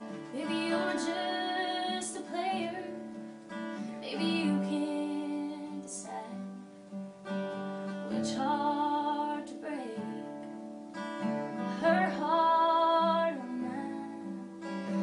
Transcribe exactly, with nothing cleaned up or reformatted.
Maybe you're just a player, maybe you can't decide which heart to break, her heart